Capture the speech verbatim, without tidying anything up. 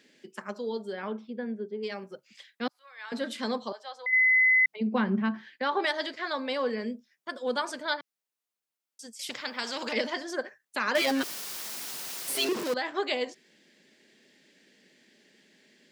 砸桌子，然后踢凳子这个样子，然后所有人然后就全都跑到教室没管他，然后后面他就看到没有人，他我当时看到他是继续看他之后，感觉他就是砸的也蛮辛苦的，然后感觉